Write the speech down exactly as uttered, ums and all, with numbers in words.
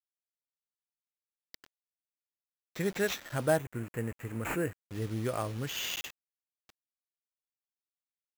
Twitter haber bülteni firması Review'u almış.